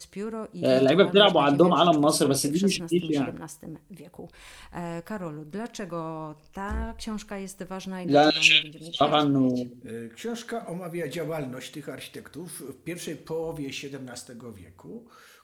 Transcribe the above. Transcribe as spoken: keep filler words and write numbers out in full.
Pióro i E, to Jakby mam Pyra, bo nadzieję, عندهم że علم ناصر بس rzeczywiście w دي مش szesnastym i كتير يعني. siedemnastym wieku. E, Karolu, dlaczego ta książka jest ważna i لا أنا dlaczego o niej شايف będziemy dzisiaj بصراحة rozmawiać? إنه E, Książka omawia działalność tych architektów w pierwszej połowie siedemnastego wieku,